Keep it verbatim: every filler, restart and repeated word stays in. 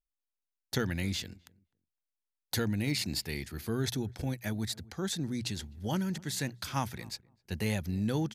Termination. Termination stage refers to a point at which the person reaches one hundred percent confidence that they have no